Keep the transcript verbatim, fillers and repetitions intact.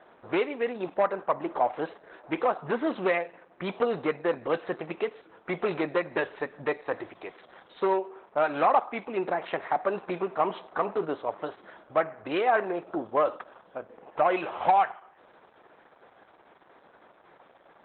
Very, very important public office, because this is where people get their birth certificates, people get their death, death certificates. So a lot of people interaction happens, people comes, come to this office, but they are made to work, uh, toil hard